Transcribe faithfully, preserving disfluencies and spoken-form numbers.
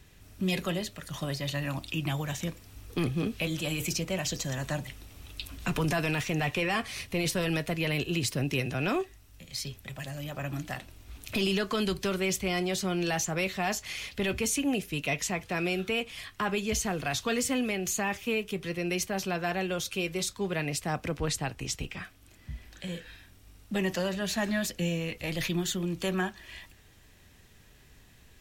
miércoles, porque el jueves ya es la inauguración. Uh-huh. El día diecisiete a las ocho de la tarde. Apuntado en agenda queda. Tenéis todo el material listo, entiendo, ¿no? Eh, sí, preparado ya para montar. El hilo conductor de este año son las abejas, pero ¿qué significa exactamente Abelles al Ras? ¿Cuál es el mensaje que pretendéis trasladar a los que descubran esta propuesta artística? Eh, bueno, todos los años eh, elegimos un tema